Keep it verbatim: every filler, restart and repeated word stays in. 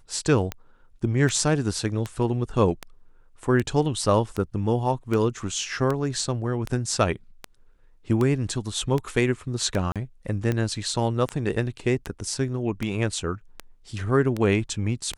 Still, the mere sight of the signal filled him with hope, for he told himself that the Mohawk village was surely somewhere within sight. He waited until the smoke faded from the sky, and then as he saw nothing to indicate that the signal would be answered, he hurried away to meet